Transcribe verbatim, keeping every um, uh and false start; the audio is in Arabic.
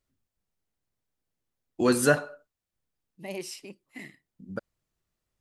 وزة. ماشي.